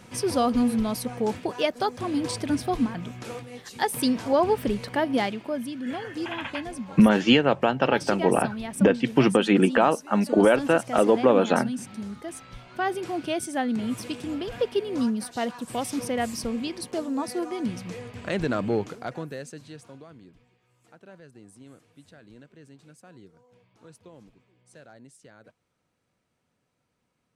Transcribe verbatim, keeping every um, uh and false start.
os órgãos do nosso corpo e é totalmente transformado. Assim, o ovo frito, caviar e o cozido não viram apenas bons. Masia de planta rectangular, de tipus basilical amb coberta a doble vessant. Fazem com que esses alimentos fiquem bem pequenininhos para que possam ser absorvidos pelo nosso organismo. Ainda na boca, acontece a digestão do amido, através da enzima pitialina presente na saliva. No estômago, será iniciada